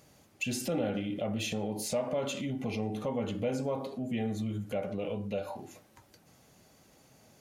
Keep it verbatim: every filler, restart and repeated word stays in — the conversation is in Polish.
"Przystanęli, aby się odsapać i uporządkować bezład uwięzłych w gardle oddechów."